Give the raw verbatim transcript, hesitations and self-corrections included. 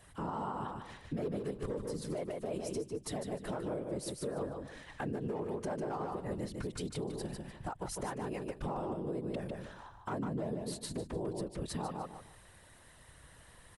Ah, maybe the porter's red-faced is to turn the colour of his frill, and the Lord Dunlavin and his pretty daughter that was standing at the parlour window, unbeknownst to the porter, put up.